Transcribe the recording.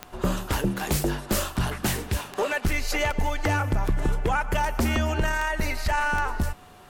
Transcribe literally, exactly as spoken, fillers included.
Unatishia kujamba wakati unalisha.